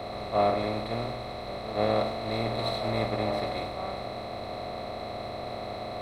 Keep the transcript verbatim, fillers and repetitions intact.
Arlington, the nearest neighboring city.